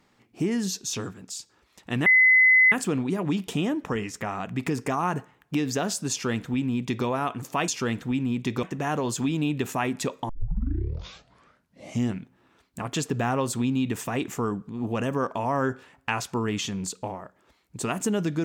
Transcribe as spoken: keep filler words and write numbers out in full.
his servants. And that, that's when, we, yeah, we can praise God because God gives us the strength we need to go out and fight, strength we need to go the battles we need to fight to honor him. Not just the battles we need to fight for whatever our aspirations are. And so that's another good